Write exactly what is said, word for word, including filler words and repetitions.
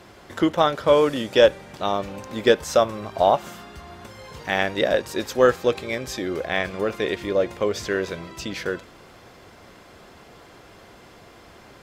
coupon code, you get um, you get some off. And yeah, it's it's worth looking into and worth it if you like posters and t-shirts.